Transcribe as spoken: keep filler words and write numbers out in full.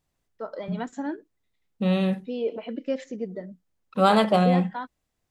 ط- يعني مثلا، امم. في بحب كيف سي جدا. وانا التتبيله كمان. بتاعته